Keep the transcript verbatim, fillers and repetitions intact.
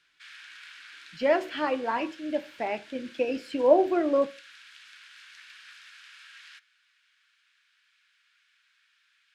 Just highlighting the fact in case you overlook